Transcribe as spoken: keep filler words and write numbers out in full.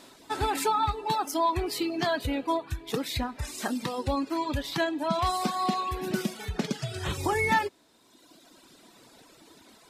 和双过纵情的结果，就像残破光秃的山头。